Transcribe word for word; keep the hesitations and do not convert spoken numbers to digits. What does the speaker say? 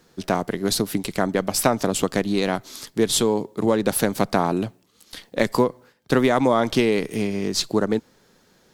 perché questo è un film che cambia abbastanza la sua carriera verso ruoli da femme fatale. Ecco, troviamo anche eh, sicuramente